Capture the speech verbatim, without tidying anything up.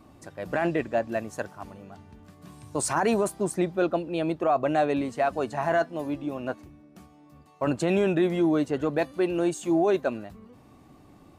શકાય બ્રાન્ડેડ ગાદલાની સરખામણીમાં. તો સારી વસ્તુ સ્લીપવેલ કંપનીએ મિત્રો આ બનાવેલી છે. આ કોઈ જાહેરાતનો વિડીયો નથી, પણ જેન્યુઇન રિવ્યૂ હોય છે. જો બેક પેઇનનો ઇસ્યુ હોય તમને